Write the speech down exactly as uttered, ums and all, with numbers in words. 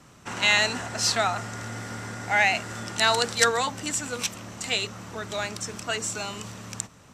and a straw. Alright, now with your rolled pieces of tape, we're going to place them